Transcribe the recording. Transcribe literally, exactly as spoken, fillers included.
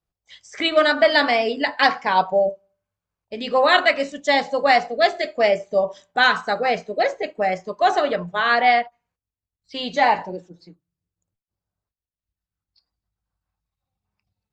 Scrivo una bella mail al capo e dico: guarda che è successo questo, questo e questo, passa questo, questo e questo, cosa vogliamo fare? Sì, certo che sul sicuro.